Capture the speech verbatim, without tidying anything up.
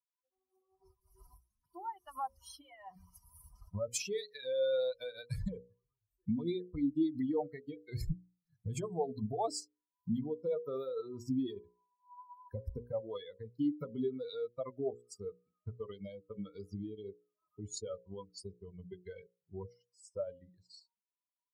Кто это вообще? Вообще, мы, по идее, бьем какие-то... Причем волт-босс не вот это зверь как таковой, а какие-то, блин, торговцы, которые на этом звере тусят. Вон, кстати, он убегает. Вождь Салис.